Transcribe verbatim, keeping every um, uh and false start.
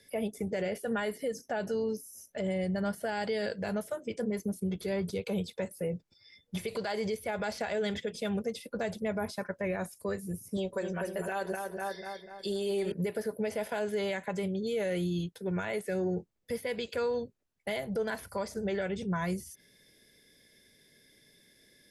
que a gente se interessa, mas resultados é, da nossa área, da nossa vida mesmo, assim, do dia a dia que a gente percebe. Dificuldade de se abaixar. Eu lembro que eu tinha muita dificuldade de me abaixar para pegar as coisas, assim, coisas mais pesadas. E depois que eu comecei a fazer academia e tudo mais, eu percebi que eu, né, dou nas costas, melhora demais.